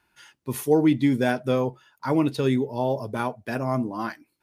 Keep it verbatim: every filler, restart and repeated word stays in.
Before we do that, though, I want to tell you all about BetOnline.